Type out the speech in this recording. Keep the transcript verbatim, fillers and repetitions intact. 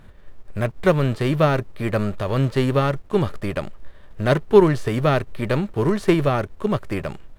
நற்றவஞ் செய்வார்க்கிடம் தவஞ்செய்வார்க்கு மஃதிடம் நற்பொருள் செய்வார்க்கிடம் பொருள் செய்வார்க்கு மஃதிடம்